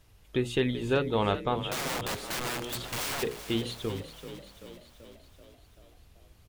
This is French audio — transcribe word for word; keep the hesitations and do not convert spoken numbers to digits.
Spécialisa dans la peinture industrielle et historique.